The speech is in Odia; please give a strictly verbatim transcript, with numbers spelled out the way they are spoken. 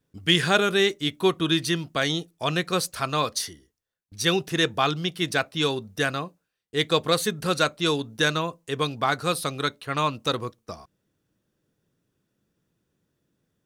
ବିହାରରେ ଇକୋଟୁରିଜିମ୍ ପାଇଁ ଅନେକ ସ୍ଥାନ ଅଛି, ଯେଉଁଥିରେ ବାଲ୍ମୀକି ଜାତୀୟ ଉଦ୍ୟାନ, ଏକ ପ୍ରସିଦ୍ଧ ଜାତୀୟ ଉଦ୍ୟାନ ଏବଂ ବାଘ ସଂରକ୍ଷଣ ଅନ୍ତର୍ଭୁକ୍ତ।